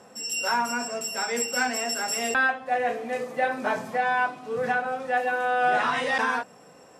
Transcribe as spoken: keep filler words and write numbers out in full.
रामसुत्तविप्रणे समेतात्ययन्नित्यं भक्त्या पुरुषमं जया